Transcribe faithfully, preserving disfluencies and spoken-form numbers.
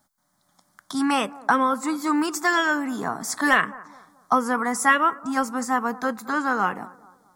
Quimet, amb els ulls humits de l'alegria, és clar, els abraçava i els besava a tots dos alhora.